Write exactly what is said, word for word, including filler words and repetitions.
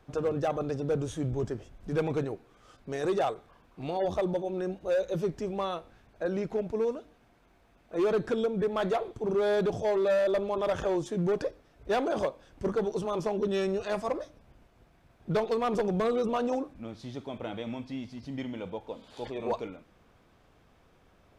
te doon jàppante ci beddu Sweet Beauté bi di dem ak a ñëw mais Rijaal moo waxal boppam ne effectivement lii complot la yore këllam di màjjal pour di xool lan moo nar a xew Sweet Beauté yaa may xool pour que bu Ousmane Sonko ñëwee ñu informé donc Ousmane Sonko malheureusement ñëwul. non si je comprends bien moom ci ci mbir mi la bokkoon. kooku yoroon këllam.